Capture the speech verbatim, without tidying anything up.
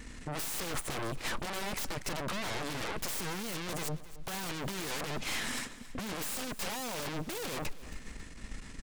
It was so funny. When I expected a girl, you know, to see him with his brown beard, and he was so tall and big.